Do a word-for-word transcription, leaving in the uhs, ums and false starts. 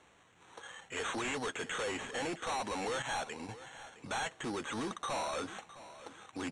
If we were to trace any problem we're having back to its root cause, we